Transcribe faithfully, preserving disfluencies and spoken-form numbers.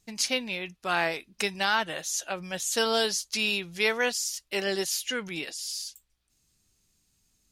continued by Gennadius of Massilia de viris illustribus.